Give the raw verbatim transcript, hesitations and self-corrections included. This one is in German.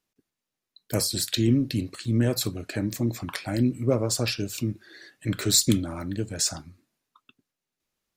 Das System dient primär zur Bekämpfung von kleinen Überwasserschiffen in küstennahen Gewässern.